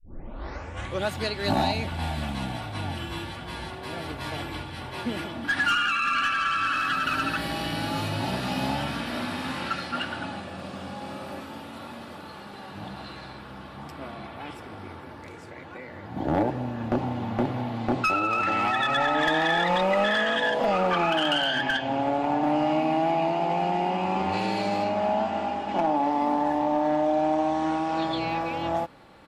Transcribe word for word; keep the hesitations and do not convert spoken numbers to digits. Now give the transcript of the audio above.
Oh, it has to be at a green light? Oh, that's going to be a good race right there.